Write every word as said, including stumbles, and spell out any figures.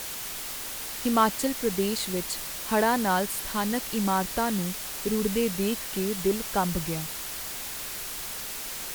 ਹਿਮਾਚਲ ਪ੍ਰਦੇਸ਼ ਵਿੱਚ ਹੜ੍ਹਾਂ ਨਾਲ ਸਥਾਨਕ ਇਮਾਰਤਾਂ ਨੂੰ ਰੁੜ੍ਹਦੇ ਦੇਖ ਕੇ ਦਿਲ ਕੰਬ ਗਿਆ।